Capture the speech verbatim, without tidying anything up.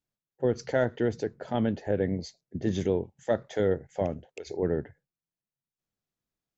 For its characteristic comment headings, a digital Fraktur font was ordered.